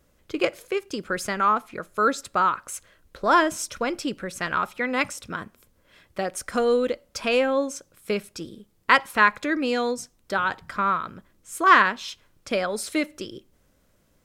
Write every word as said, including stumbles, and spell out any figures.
to get fifty percent off your first box, plus twenty percent off your next month. That's code tails fifty at factormeals.com slash tails50.